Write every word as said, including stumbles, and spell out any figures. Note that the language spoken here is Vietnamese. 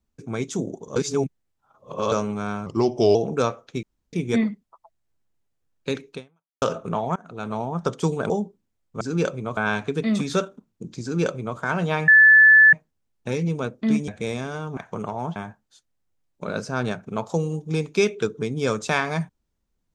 máy chủ ở dùng ở đường uh, local cũng được, thì thì việc ừ. cái cái lợi của nó là nó tập trung lại mẫu và dữ liệu thì nó và cái việc ừ. truy xuất thì dữ liệu thì nó khá là nhanh. Thế nhưng mà ừ. tuy nhiên cái mạng của nó là gọi là sao nhỉ, nó không liên kết được với nhiều trang á,